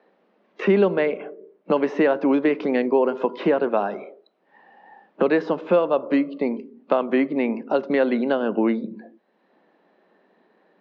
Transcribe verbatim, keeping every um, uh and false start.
Til og med når vi ser at udviklingen går den forkerte vej. Når det som før var bygning, var en bygning, alt mere ligner en ruin.